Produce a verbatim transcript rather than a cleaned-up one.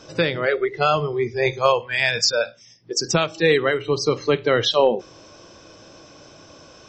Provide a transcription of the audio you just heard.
thing, right? We come and we think, oh man, it's a it's a tough day, right? We're supposed to afflict our soul.